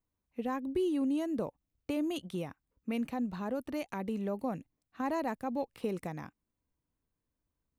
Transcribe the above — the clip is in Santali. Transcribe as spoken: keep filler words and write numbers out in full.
ᱨᱟᱜᱽᱵᱤ ᱤᱭᱩᱱᱤᱭᱚᱱ ᱫᱚ ᱴᱮᱢᱮᱡ ᱜᱮᱭᱟ, ᱢᱮᱱᱠᱷᱟᱱ ᱵᱷᱟᱨᱚᱛ ᱨᱮ ᱟᱹᱰᱤ ᱞᱚᱜᱚᱱ ᱦᱟᱨᱟ ᱨᱟᱠᱟᱵᱚᱜ ᱠᱷᱮᱞ ᱠᱟᱱᱟ ᱾